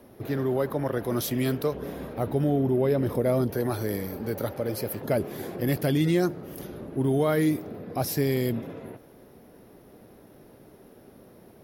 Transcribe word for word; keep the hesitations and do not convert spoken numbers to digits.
Aquí en Uruguay como reconocimiento a cómo Uruguay ha mejorado en temas de, de transparencia fiscal. En esta línea, Uruguay hace